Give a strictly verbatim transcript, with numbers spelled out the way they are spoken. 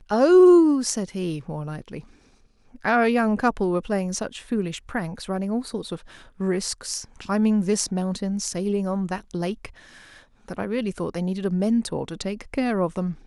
"Oh," said he, more lightly, "our young couple were playing such foolish pranks, running all sorts of risks, climbing this mountain, sailing on that lake, that I really thought they needed a mentor to take care of them.